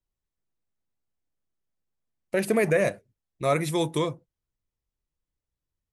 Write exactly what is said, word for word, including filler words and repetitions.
Pra gente ter uma ideia, na hora que a gente voltou,